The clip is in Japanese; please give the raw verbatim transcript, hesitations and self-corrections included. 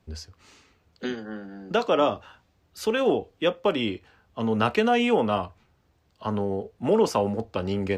ですよ。うんうんうん、だからそれをやっぱりあの泣けないようなあの脆さを持った人間